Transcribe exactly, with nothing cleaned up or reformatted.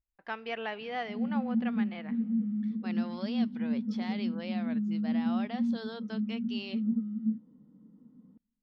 a cambiar la vida de una u otra manera. Bueno, voy a aprovechar y voy a participar ahora, solo toca que